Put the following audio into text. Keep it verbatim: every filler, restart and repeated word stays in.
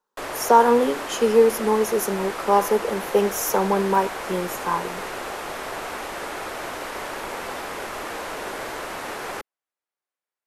Suddenly, she hears noises in her closet and thinks someone might be inside.